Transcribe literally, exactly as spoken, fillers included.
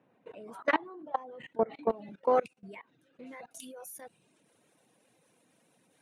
Está nombrado por Concordia, una diosa griega.